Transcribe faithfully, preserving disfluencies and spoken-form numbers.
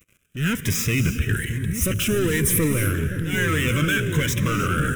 You have to say the period. Sexual aids for Larry. Diary of a MapQuest murderer.